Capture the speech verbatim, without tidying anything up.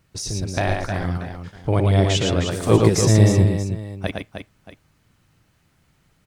in the background, but when you actually like focus in, like like like